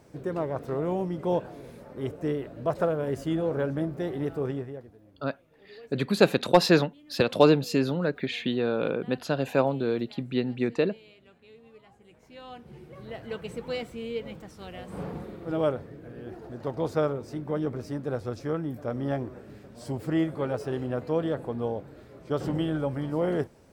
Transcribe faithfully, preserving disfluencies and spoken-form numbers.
El tema gastronómico este, va a estar agradecido realmente en estos diez días que tenemos. Ouais. Du coup, ça fait trois saisons. C'est la troisième saison là que je suis euh, médecin référent de l'équipe B and B Hotel. Lo que se puede decidir en estas horas. Bueno, a ver, eh, me tocó ser cinco años presidente de la asociación y también sufrir con las eliminatorias. Cuando yo asumí en el dos mil nueve,